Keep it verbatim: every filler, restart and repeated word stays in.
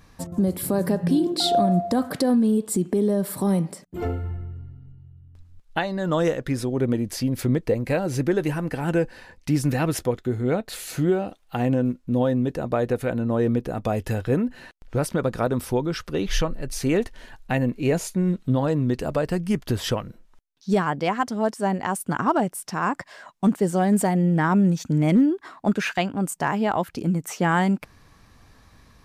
Mit Volker Pietsch und Doktor Med Sibylle Freund. Eine neue Episode Medizin für Mitdenker. Sibylle, wir haben gerade diesen Werbespot gehört für einen neuen Mitarbeiter, für eine neue Mitarbeiterin. Du hast mir aber gerade im Vorgespräch schon erzählt, einen ersten neuen Mitarbeiter gibt es schon. Ja, der hatte heute seinen ersten Arbeitstag und wir sollen seinen Namen nicht nennen und beschränken uns daher auf die Initialen